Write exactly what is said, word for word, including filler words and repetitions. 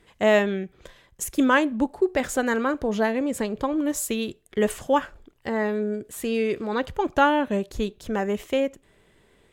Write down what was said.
Euh, ce qui m'aide beaucoup personnellement pour gérer mes symptômes, là, c'est le froid. Euh, c'est mon acupuncteur qui, qui m'avait fait